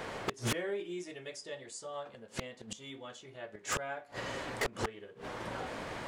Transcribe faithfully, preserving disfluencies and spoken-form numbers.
It's very easy to mix down your song in the Phantom G once you have your track completed.